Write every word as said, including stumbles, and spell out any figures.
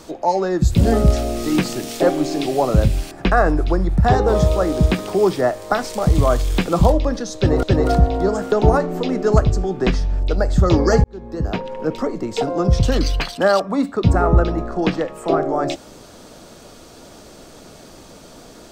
Olives, nooch, decent, every single one of them. And when you pair those flavours with courgette, basmati rice, and a whole bunch of spinach, spinach, you'll have a delightfully delectable dish that makes for a very good dinner and a pretty decent lunch too. Now, we've cooked our lemony courgette fried rice